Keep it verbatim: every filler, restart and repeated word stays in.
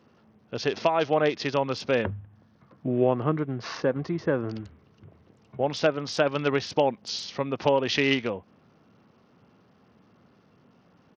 Has hit five one eighties on the spin. one hundred seventy-seven. one seventy-seven the response from the Polish Eagle.